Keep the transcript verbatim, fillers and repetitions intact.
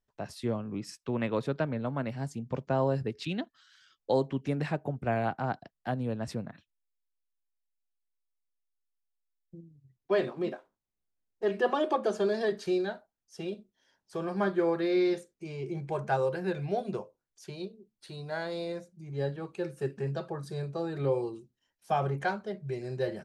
importación, Luis. ¿Tu negocio también lo manejas importado desde China o tú tiendes a comprar a, a nivel nacional? Bueno, mira, el tema de importaciones de China, ¿sí? Son los mayores eh, importadores del mundo, ¿sí? China es, diría yo, que el setenta por ciento de los fabricantes vienen de allá.